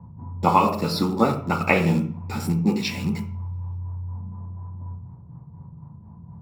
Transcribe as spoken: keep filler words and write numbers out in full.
Doch auf der Suche nach einem passenden Geschenk?